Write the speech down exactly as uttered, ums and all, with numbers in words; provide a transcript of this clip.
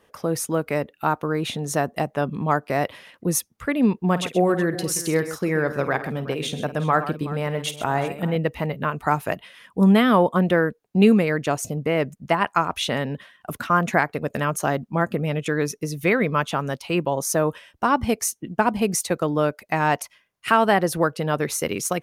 close look at operations at, at the market, was pretty much, much ordered, ordered to steer clear of the recommendation that the market be managed by an independent nonprofit. Well, now under new Mayor Justin Bibb, that option of contracting with an outside market manager is, is very much on the table. So Bob Hicks, Bob Higgs took a look at how that has worked in other cities. Like